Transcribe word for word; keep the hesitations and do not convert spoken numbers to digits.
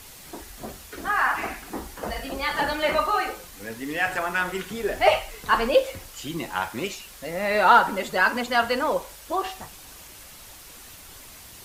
Ah, bună dimineața, domnule Bogoiu! Bună dimineața, madame Vilchilă! Eh, a venit? Cine, Agneș? Eh, Agneș de Agneș de Ardenou, poșta.